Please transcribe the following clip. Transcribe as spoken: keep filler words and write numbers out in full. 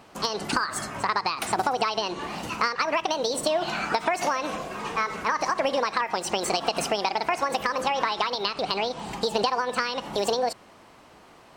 And cost. So how about that? So before we dive in, um, I would recommend these two. The first one, um, I'll, have to, I'll have to redo my PowerPoint screen so they fit the screen better, but the first one's a commentary by a guy named Matthew Henry. He's been dead a long time. He was an English